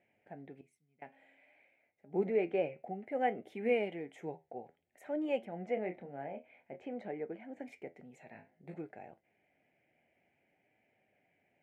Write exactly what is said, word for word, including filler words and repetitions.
감독이 있습니다. 모두에게 공평한 기회를 주었고 선의의 경쟁을 통해 팀 전력을 향상시켰던 이 사람 누굴까요?